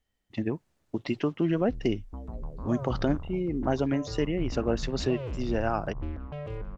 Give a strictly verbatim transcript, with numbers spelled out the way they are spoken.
entendeu? O título tu já vai ter. O importante, mais ou menos, seria isso. Agora, se você dizer, ah,